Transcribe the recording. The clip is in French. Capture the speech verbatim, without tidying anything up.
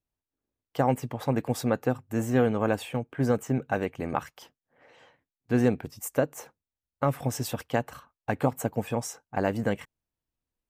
quarante-six pour cent des consommateurs désirent une relation plus intime avec les marques. Deuxième petite stat, un Français sur quatre accorde sa confiance à l'avis d'un créateur.